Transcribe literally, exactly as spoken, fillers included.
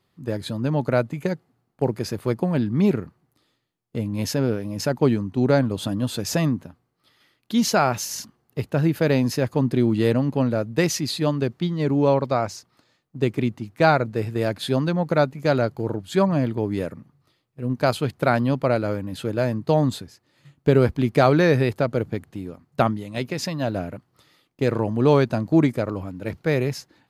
de Acción Democrática porque se fue con el M I R en, ese, en esa coyuntura en los años sesenta. Quizás estas diferencias contribuyeron con la decisión de Piñerúa Ordaz de criticar desde Acción Democrática la corrupción en el gobierno. Era un caso extraño para la Venezuela de entonces, pero explicable desde esta perspectiva. También hay que señalar que Rómulo Betancourt y Carlos Andrés Pérez